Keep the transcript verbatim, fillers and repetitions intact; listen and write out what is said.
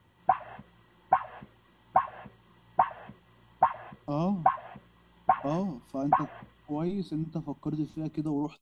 اه اه، فانت كويس ان انت فكرت فيها كده ورحت